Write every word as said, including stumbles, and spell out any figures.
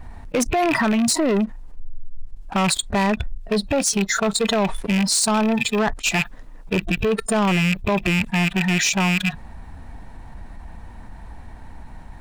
Is Ben coming too? asked Bab, as Betty trotted off in a silent rapture with the big darling bobbing over her shoulder.